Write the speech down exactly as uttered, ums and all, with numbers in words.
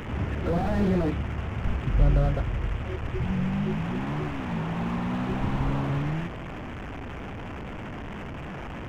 വേണ്ട വേണ്ട